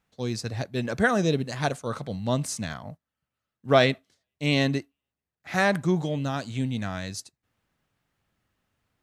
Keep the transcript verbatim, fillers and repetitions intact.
employees had been, apparently they had been, had it for a couple months now, right? And had Google not unionized,